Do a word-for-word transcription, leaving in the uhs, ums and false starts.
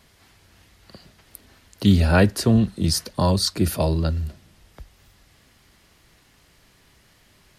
Die Heizung ist ausgefallen.